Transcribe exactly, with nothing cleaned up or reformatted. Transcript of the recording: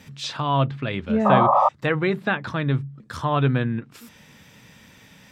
charred flavour. Yeah. So there is that kind of cardamom